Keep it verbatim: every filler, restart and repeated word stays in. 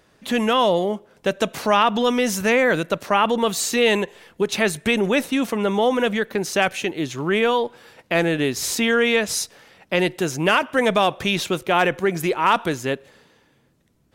to know that the problem is there, that the problem of sin, which has been with you from the moment of your conception, is real and it is serious, and it does not bring about peace with God. It brings the opposite.